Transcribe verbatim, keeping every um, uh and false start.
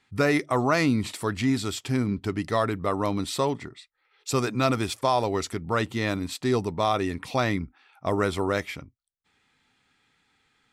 They arranged for Jesus' tomb to be guarded by Roman soldiers so that none of his followers could break in and steal the body and claim a resurrection.